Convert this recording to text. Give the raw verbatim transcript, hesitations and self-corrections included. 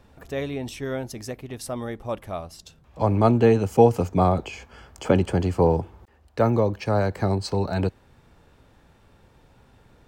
Daily Insurance Executive Summary Podcast. On Monday, the fourth of March, twenty twenty-four, Dungog Shire Council and